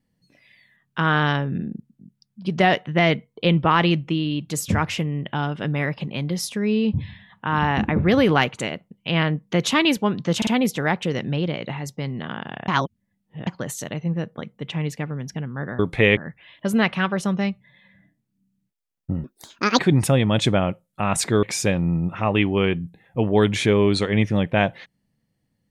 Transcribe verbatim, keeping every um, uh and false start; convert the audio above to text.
um, that that embodied the destruction of American industry. Uh, I really liked it, and the Chinese woman, the Chinese director that made it has been uh, blacklisted. I think that like the Chinese government's going to murder her. Pig. Doesn't that count for something? Hmm. I couldn't tell you much about Oscars and Hollywood award shows or anything like that.